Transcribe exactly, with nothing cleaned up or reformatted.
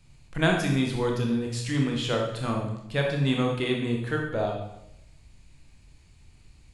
Pronouncing these words in an extremely sharp tone, Captain Nemo gave me a curt bow.